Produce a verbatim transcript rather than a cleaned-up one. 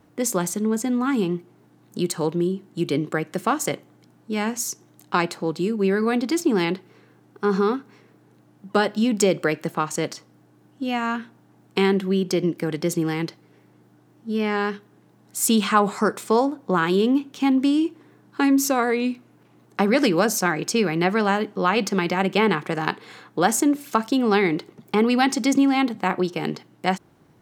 This lesson was in lying. You told me you didn't break the faucet. Yes. I told you we were going to Disneyland. Uh-huh. But you did break the faucet. Yeah. And we didn't go to Disneyland. Yeah. See how hurtful lying can be? I'm sorry. I really was sorry, too. I never li- lied to my dad again after that. Lesson fucking learned. And we went to Disneyland that weekend. Best